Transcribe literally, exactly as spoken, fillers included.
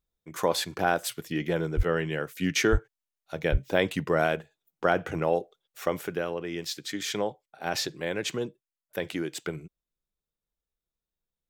crossing paths with you again in the very near future. Again, thank you, Brad. Brad Pinault from Fidelity Institutional Asset Management. Thank you. It's been